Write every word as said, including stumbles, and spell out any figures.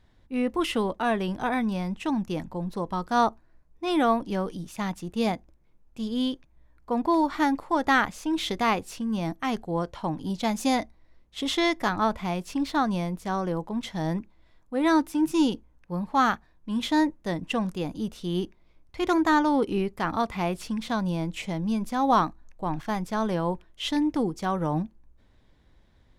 与部署二零二二年重点工作报告，内容有以下几点：第一，巩固和扩大新时代青年爱国统一战线，实施港澳台青少年交流工程，围绕经济、文化、民生等重点议题，推动大陆与港澳台青少年全面交往、广泛交流、深度交融。